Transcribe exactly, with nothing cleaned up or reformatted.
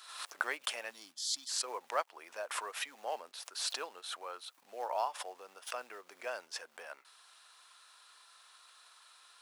The great cannonade ceased so abruptly that for a few moments the stillness was more awful than the thunder of the guns had been.